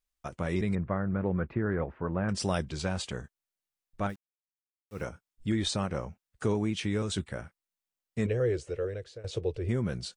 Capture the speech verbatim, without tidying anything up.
By eating environmental material for landslide disaster. By Oda, Yusato, Koichi Osuka. In areas that are inaccessible to humans,